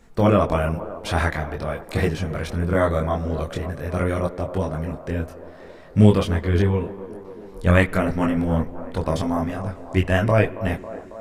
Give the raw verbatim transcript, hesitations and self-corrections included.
todella paljon sähäkämpi toi kehitysympäristö nyt reagoimaan muutoksiin, että ei tarvitse odottaa puolta minuuttia, että muutos näkyy sivulla. Ja veikkaan, että moni muu on tota samaa mieltä. Viteen tai ne